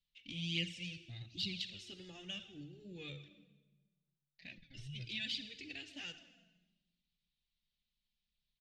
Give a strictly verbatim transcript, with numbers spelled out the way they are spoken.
E assim, gente passando mal na rua. Cara, assim, e eu achei muito engraçado.